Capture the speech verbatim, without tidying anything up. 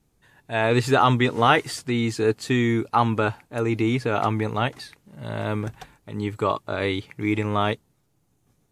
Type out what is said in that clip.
Uh, this is the ambient lights. These are two amber L E Ds, are ambient lights, um, and you've got a reading light